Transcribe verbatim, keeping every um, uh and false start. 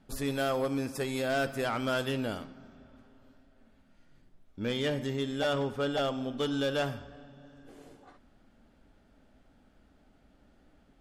ومن سيئات أعمالنا من يهده الله فلا مضل له